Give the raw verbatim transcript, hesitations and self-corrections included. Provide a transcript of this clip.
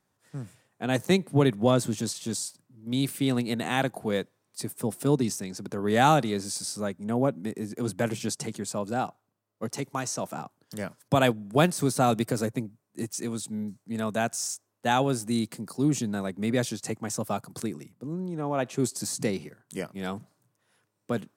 Hmm. And I think what it was was just, just me feeling inadequate to fulfill these things. But the reality is, it's just like, you know what? It, it was better to just take yourselves out or take myself out. Yeah. But I went suicidal because I think it's, it was, you know, that's, that was the conclusion that like, maybe I should just take myself out completely. But you know what? I chose to stay here. Yeah. You know? But